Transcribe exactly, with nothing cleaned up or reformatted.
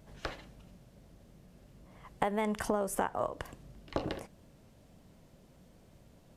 and then close that up.